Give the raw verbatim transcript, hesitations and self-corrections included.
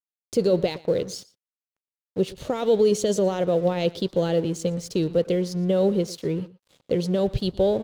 to go backwards, which probably says a lot about why I keep a lot of these things too, but there's no history. There's no people.